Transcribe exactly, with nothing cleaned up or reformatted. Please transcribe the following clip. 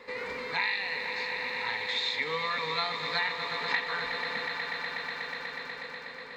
I sure love that pepper.